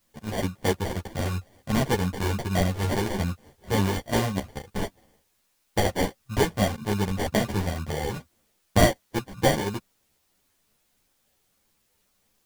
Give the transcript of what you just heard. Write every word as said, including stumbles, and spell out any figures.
and federal time and other influences in organization for your own efforts. But this time we're getting sponsors on board, but it's better